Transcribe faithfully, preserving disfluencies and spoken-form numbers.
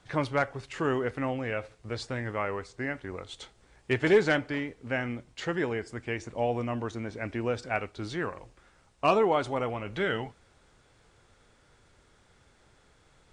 comes back with true if and only if this thing evaluates the empty list. If it is empty, then trivially it's the case that all the numbers in this empty list add up to zero. Otherwise, what I want to do